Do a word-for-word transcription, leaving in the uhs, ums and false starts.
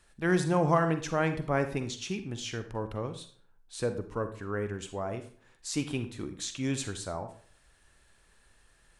"There is no harm in trying to buy things cheap, Monsieur Porthos," said the procurator's wife, seeking to excuse herself.